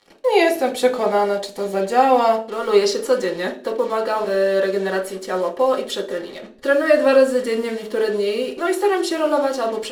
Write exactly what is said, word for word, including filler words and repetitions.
Nie jestem przekonana, czy to zadziała. Roluje się codziennie. To pomaga w regeneracji ciała po i przed treningiem. Trenuję dwa razy dziennie w niektóre dni, no i staram się rolować albo